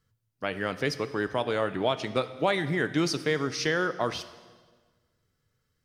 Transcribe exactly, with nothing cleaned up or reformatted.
right here on Facebook, where you're probably already watching. But while you're here, do us a favor, share our